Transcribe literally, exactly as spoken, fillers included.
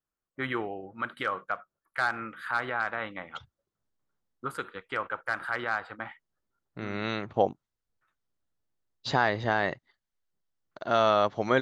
อยู่ๆมันเกี่ยวกับการค้ายาได้ยังไงครับรู้สึกจะเกี่ยวกับการค้ายาใช่ไหมอืมอืมผมใช่ใช่เอ่อผมไม่